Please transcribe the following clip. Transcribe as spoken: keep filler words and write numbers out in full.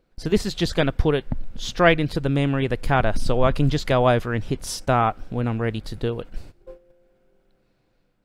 So this is just going to put it straight into the memory of the cutter, so I can just go over and hit start when I'm ready to do it.